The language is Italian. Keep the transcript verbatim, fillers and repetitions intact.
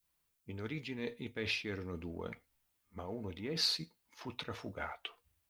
In origine i pesci erano due, ma uno di essi fu trafugato.